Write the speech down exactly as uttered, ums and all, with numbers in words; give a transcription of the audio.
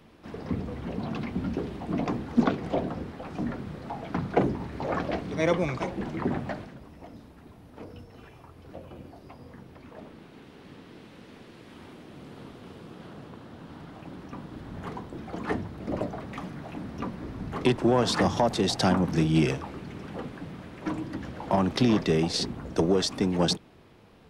May rabong ka? It was the hottest time of the year. On clear days, the worst thing was